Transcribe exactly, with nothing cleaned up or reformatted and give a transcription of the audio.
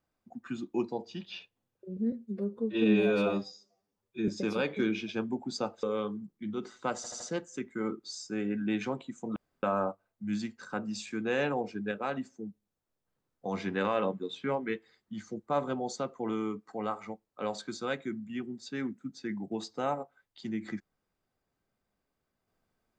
beaucoup plus authentique. Mmh, beaucoup plus et euh, et c'est vrai que j'aime beaucoup ça. Euh, une autre facette, c'est que c'est les gens qui font de la musique traditionnelle, en général, ils font, en général, hein, bien sûr, mais ils font pas vraiment ça pour le, pour l'argent. Alors, parce que c'est vrai que Beyoncé ou toutes ces grosses stars qui n'écrivent